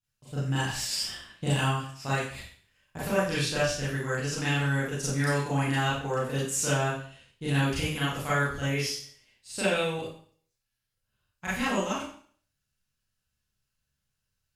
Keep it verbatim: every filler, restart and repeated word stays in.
the mess, you know? It's like, I feel like there's dust everywhere. It doesn't matter if it's a mural going up or if it's, uh, you know, taking out the fireplace. So I've had a lot of